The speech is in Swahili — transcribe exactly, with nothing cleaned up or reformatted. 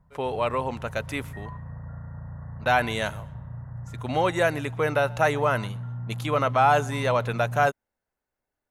wa Roho Mtakatifu ndani yao. Siku moja nilikwenda Taiwan nikiwa na baadhi ya watendakazi